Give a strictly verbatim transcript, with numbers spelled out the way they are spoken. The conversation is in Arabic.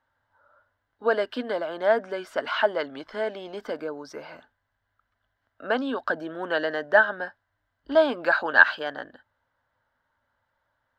ولكن العناد ليس الحل المثالي لتجاوزه. من يقدمون لنا الدعم لا ينجحون أحيانا.